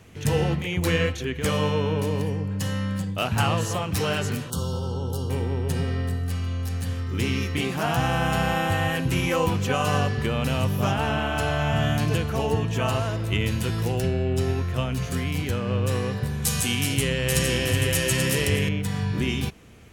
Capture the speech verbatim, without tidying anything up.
Told me where to go, a house on Pleasant Cove. Leave behind the old job, gonna find a cold job in the cold country of P A. Leave